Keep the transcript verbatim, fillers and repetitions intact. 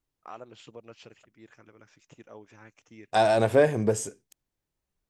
عالم السوبر ناتشر كبير، خلي بالك فيه كتير قوي، في حاجات كتير. انا فاهم بس